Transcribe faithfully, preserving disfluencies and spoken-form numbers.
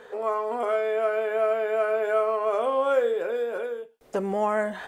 The more